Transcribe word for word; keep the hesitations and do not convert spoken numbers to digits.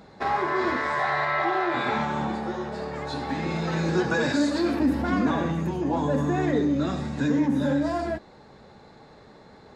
To be the best, number one, nothing less.